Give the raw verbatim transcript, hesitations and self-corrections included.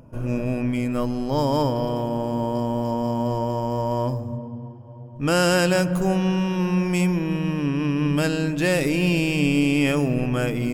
من الله ما لكم من ملجأ يومئذ